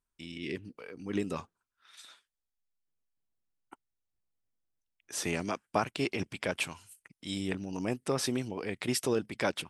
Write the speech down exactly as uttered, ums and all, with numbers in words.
y es mu- muy lindo. Se llama Parque El Picacho. Y el monumento, así mismo, el Cristo del Picacho.